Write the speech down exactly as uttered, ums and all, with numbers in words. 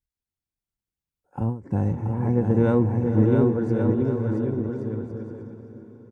آه، ده حاجة غريبة أوي، غريبة أوي.